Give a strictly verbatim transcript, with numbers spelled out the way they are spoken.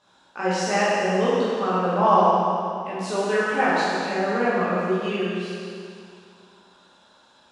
I sat and looked upon them all, and so there passed a panorama of the years.